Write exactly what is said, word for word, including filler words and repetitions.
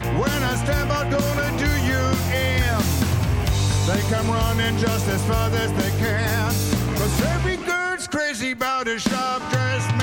When I step out, gonna do you in. They come running just as fast as they can, 'cause every girl's crazy about a sharp dressed man.